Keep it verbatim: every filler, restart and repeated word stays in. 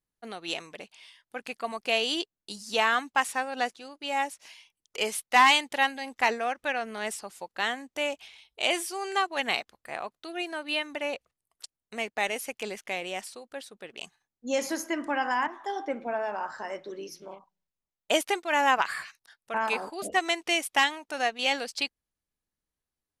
noviembre, porque como que ahí ya han pasado las lluvias, está entrando en calor, pero no es sofocante. Es una buena época. Octubre y noviembre me parece que les caería súper, súper bien. ¿Y eso es temporada alta o temporada baja de turismo? Es temporada baja, porque Ah, ok. justamente están todavía los chicos